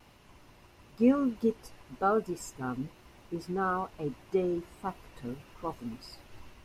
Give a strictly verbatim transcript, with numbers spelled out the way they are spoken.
Gilgit-Baltistan is now a "de facto" province.